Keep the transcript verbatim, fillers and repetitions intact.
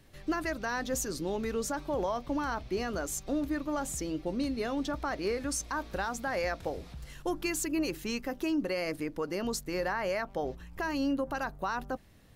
Na verdade, esses números a colocam a apenas um vírgula cinco milhão de aparelhos atrás da Apple. O que significa que em breve podemos ter a Apple caindo para a quarta